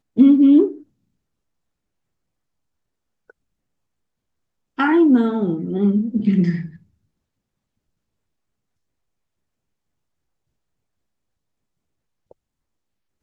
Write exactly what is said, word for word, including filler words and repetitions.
Uhum. Ai, não. Não.